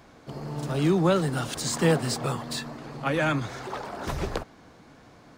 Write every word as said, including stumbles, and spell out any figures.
Are you well enough to steer this boat? I am.